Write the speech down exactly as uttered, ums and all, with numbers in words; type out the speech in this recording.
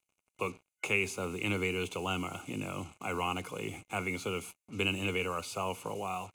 case of the innovator's dilemma, you know, ironically, having sort of been an innovator ourselves for a while.